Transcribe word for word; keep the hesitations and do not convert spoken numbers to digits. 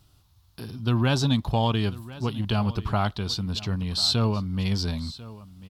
the resonant quality of what you've done with the practice in this journey is so amazing.